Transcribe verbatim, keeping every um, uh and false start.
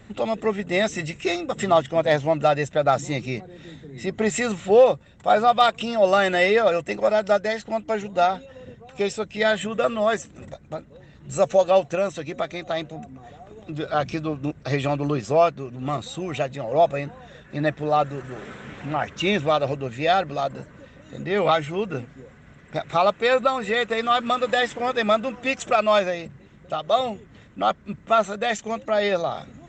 toma providência. De quem, afinal de contas, é a responsabilidade desse pedacinho aqui? Se preciso for, faz uma vaquinha online aí, ó. Eu tenho que orar de dar dez contos para ajudar. Porque isso aqui ajuda nós. Pra desafogar o trânsito aqui para quem está indo pro, aqui da região do Luizório, do, do Mansur, Jardim Europa, indo, indo aí pro lado do, do Martins, do lado da rodoviária, do lado, entendeu? Ajuda. Fala pra eles, dá um jeito aí, nós manda dez contos aí, manda um pix pra nós aí, tá bom? Nós passa dez contos pra eles lá.